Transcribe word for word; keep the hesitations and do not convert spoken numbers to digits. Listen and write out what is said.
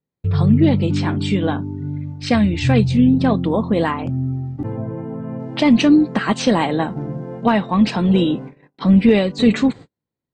彭越给抢去了，项羽率军要夺回来。战争打起来了，外黄城里，彭越最初